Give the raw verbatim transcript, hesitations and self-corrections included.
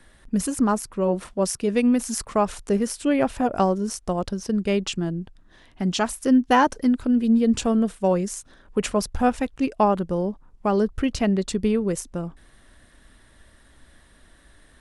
Missus Musgrove was giving Missus Croft the history of her eldest daughter's engagement, and just in that inconvenient tone of voice, which was perfectly audible, while it pretended to be a whisper.